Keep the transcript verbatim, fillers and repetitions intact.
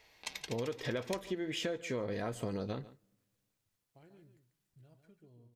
Doğru, teleport gibi bir şey açıyor ya sonradan. Aynen. Ne yapıyordu o?